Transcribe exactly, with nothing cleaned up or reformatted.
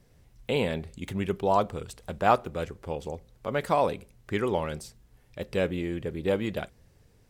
And you can read a blog post about the budget proposal by my colleague, Peter Lawrence, at w w w dot